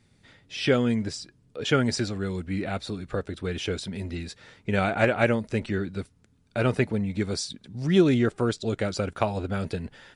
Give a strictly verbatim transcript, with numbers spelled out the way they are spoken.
showing this, showing a sizzle reel would be the absolutely perfect way to show some indies. You know, I, I don't think you're the, I don't think when you give us really your first look outside of Call of the Mountain,